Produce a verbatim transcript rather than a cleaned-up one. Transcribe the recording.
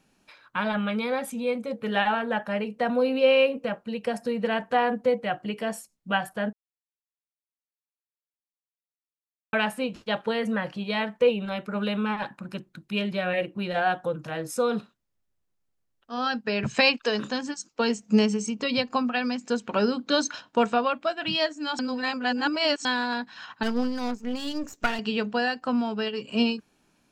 A la mañana siguiente te lavas la carita muy bien, te aplicas tu hidratante, te aplicas bastante. Ahora sí, ya puedes maquillarte y no hay problema porque tu piel ya va a ir cuidada contra el sol. Ay, perfecto. Entonces, pues necesito ya comprarme estos productos. Por favor, ¿podrías, no sé, Nublan, dame esa- algunos links para que yo pueda como ver eh,